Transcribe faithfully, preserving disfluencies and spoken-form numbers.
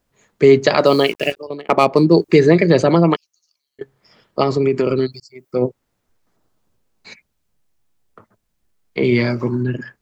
beca atau naik travel, naik apapun tuh biasanya kerjasama sama langsung diturunin di situ. Iya bener.